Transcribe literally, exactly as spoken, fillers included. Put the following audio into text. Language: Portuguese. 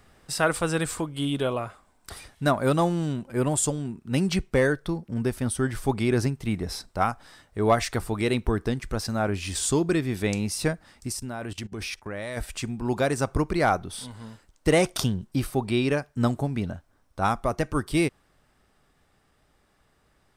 necessário fazer fogueira lá. Não, eu não, eu não sou um, nem de perto um defensor de fogueiras em trilhas, tá? Eu acho que a fogueira é importante para cenários de sobrevivência e cenários de bushcraft, lugares apropriados. Uhum. Trekking e fogueira não combina, tá? Até porque